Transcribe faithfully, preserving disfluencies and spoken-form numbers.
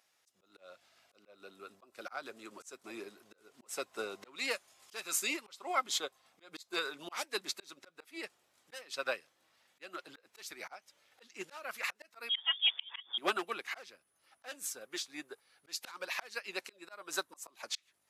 البنك العالمي ومؤسسات مؤسسات دوليه، ثلاث سنين مشروع باش المعدل باش تنجم تبدا فيه. ليش هذايا؟ لانه التشريعات الاداره في حد ذاتها. وانا نقول لك حاجه، انسى باش باش تعمل حاجه اذا كان الاداره ما زالت ما صلحتش.